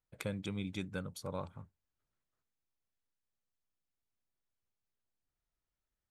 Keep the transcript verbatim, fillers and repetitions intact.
كان جميل جدا بصراحة.